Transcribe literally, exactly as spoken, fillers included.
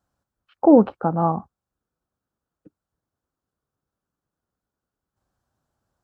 飛行機かな。